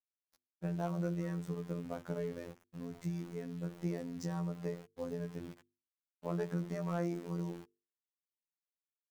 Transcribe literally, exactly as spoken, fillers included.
രണ്ടാമത് അധ്യായം സൂറത്തുൽ ബഖറയുടെ നൂറ്റി എൺപത്തി അഞ്ചാമത്തെ വചനത്തിൽ വളരെ കൃത്യമായി ഒരു